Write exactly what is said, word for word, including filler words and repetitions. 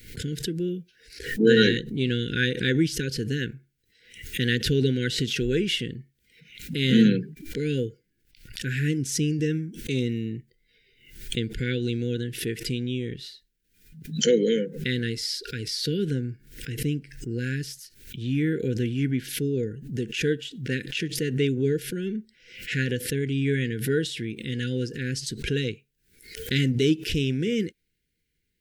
comfortable right. that, you know, I, I reached out to them and I told them our situation. And mm. bro, I hadn't seen them in in probably more than fifteen years. Oh, wow. And I, I saw them, I think, last year or the year before. The church, that church that they were from, had a thirty-year anniversary, and I was asked to play. And they came in,